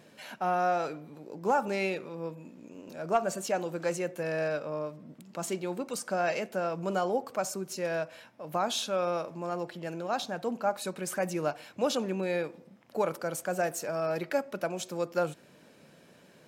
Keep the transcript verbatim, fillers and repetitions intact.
Главный, главная статья «Новой газеты» последнего выпуска – это монолог, по сути, ваш монолог Елены Милашиной о том, как все происходило. Можем ли мы коротко рассказать рекэп, потому что вот даже…